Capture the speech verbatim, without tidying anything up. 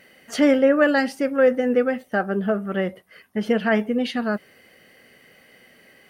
Teulu welais i flwyddyn ddiwethaf yn hyfryd, felly rhaid i ni siarad.